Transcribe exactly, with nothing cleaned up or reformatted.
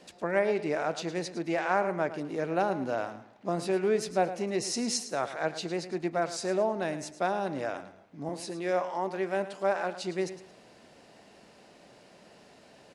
Brady, arcivescovo di Armagh in Irlanda, Monsignor Luis Martinez Sistach, arcivescovo di Barcelona in Spagna, Monsignor André Vintroy, arcivescovo